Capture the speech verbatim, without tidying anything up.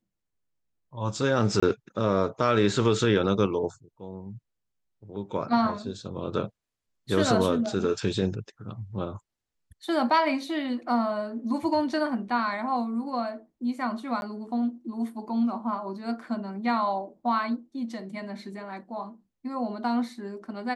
哦，这样子，呃，巴黎是不是有那个罗浮宫博物馆还是嗯，什么的？有什是的，是的。么值得推荐的地方吗？是的，巴黎是呃，卢浮宫真的很大。然后，如果你想去玩卢浮宫卢浮宫的话，我觉得可能要花一整天的时间来逛，因为我们当时可能在